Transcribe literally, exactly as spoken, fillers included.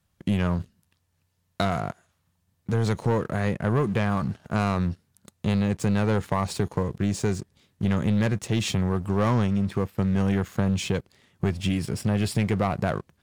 you know, uh, there's a quote I, I wrote down, um, and it's another Foster quote, but he says, you know, in meditation, we're growing into a familiar friendship with Jesus. And I just think about that